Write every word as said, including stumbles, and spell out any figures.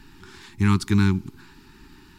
You know, it's going to